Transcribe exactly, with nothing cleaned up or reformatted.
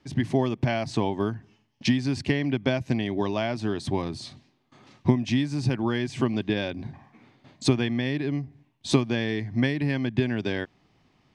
Before the Passover, Jesus came to Bethany where Lazarus was, whom Jesus had raised from the dead. So they made him, so they made him a dinner there.